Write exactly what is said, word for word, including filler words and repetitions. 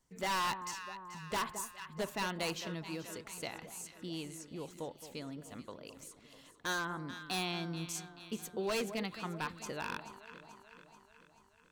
that that's the foundation of your success, is your thoughts, feelings, and beliefs. Um, and it's always going to come back to that.